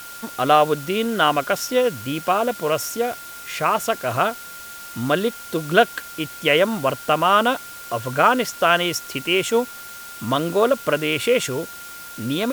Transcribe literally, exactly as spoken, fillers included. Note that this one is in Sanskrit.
अलावुद्दीन् नामकस्य दीपालपुरस्य शासकः मलिक् तुघ्लक् इत्ययं वर्तमान अफ़्घानिस्ताने स्थितेषु मंगोलप्रदेशेषु नियमितरूपेण